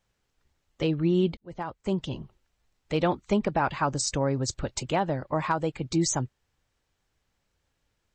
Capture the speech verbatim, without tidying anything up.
They read without thinking. They don't think about how the story was put together or how they could do something.